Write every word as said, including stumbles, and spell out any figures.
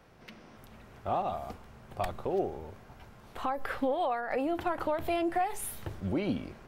Ah, parkour. Parkour? Are you a parkour fan, Chris? Oui.